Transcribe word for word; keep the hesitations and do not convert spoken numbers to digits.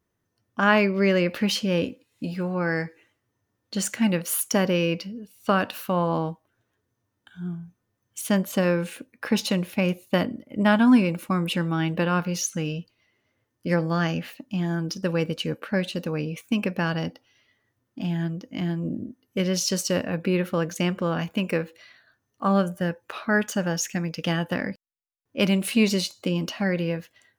I really appreciate your just kind of studied, thoughtful um, sense of Christian faith that not only informs your mind, but obviously your life and the way that you approach it, the way you think about it. And and it is just a, a beautiful example, I think, of all of the parts of us coming together. It infuses the entirety of